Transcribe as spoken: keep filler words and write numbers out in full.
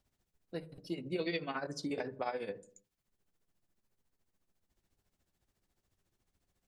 最近六月吗？还是七月还是八月？